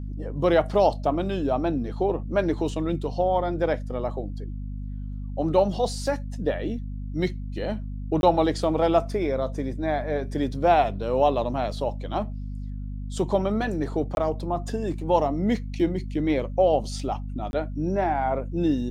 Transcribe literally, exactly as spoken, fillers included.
börja prata med nya människor. Människor som du inte har en direkt relation till. Om de har sett dig mycket och de har liksom relaterat till ditt, till ditt värde och alla de här sakerna, så kommer människor per automatik vara mycket, mycket mer avslappnade när ni